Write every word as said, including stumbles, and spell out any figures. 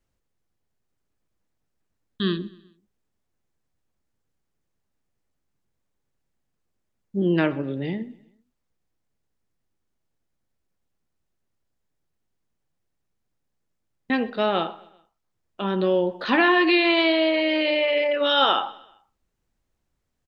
うん。うんなるほどね。なんか、あの、唐揚げは、